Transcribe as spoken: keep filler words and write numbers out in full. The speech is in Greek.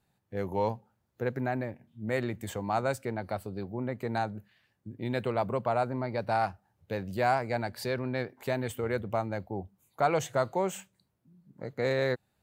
εγώ, πρέπει να είναι μέλη της ομάδας και να καθοδηγούν και να είναι το λαμπρό παράδειγμα για τα παιδιά, για να ξέρουν ποια είναι η ιστορία του Παναθηναϊκού. Καλός ή κακός, ε, ε,